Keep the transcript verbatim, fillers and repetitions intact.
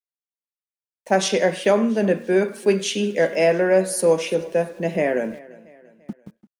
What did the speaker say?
Tá sé ar thiom de na buaicphointí ar Ailire Sóisialta na hÉireann.